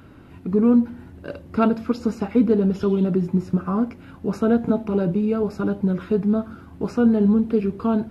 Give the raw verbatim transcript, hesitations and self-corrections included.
يقولون كانت فرصة سعيدة لما سوينا بزنس معاك، وصلتنا الطلبية، وصلتنا الخدمة، وصلنا المنتج، وكان